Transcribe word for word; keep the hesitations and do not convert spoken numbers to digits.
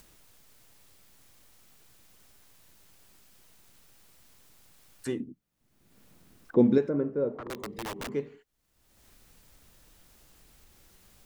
Sí, completamente de acuerdo contigo, porque